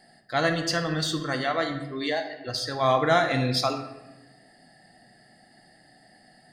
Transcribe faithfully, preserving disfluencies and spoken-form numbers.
Cada mitjà només subratllava i influïa la seva obra en els altres.